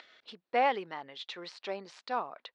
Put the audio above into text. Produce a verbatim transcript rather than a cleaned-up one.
He barely managed to restrain a start